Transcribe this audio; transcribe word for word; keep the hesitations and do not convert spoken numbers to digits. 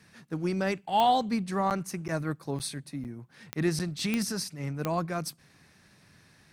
that we might all be drawn together closer to you. It is in Jesus' name that all God's